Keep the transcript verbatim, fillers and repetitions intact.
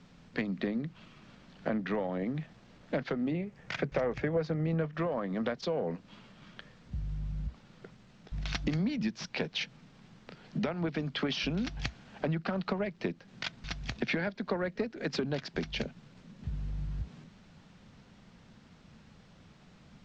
painting and drawing. And for me, photography was a mean of drawing, and that's all. Immediate sketch, done with intuition, and you can't correct it. If you have to correct it, it's the next picture.